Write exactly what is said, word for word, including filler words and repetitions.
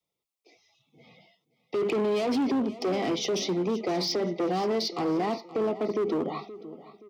Perquè no hi hagi dubte, això s'indica set vegades al llarg de la partitura.